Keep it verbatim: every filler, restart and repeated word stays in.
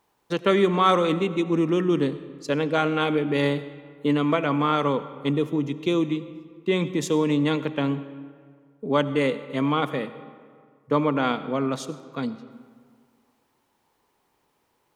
so tawi maaro e liɗɗi ɓuri lollude sénégal naaɓe ɓe ina mbaɗa maaro e ndefuuji kewɗi teŋti so woni ñanka tan wadde e maafe domoɗa walla suppu kanji